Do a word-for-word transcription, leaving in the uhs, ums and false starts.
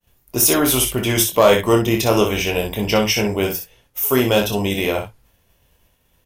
The series was produced by Grundy Television in conjunction with Fremantle Media.